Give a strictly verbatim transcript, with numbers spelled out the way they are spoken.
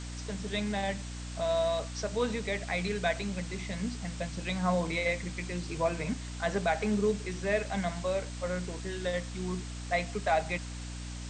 considering that uh, suppose you get ideal batting conditions, and considering how O D I cricket is evolving, as a batting group, is there a number or a total that you would like to target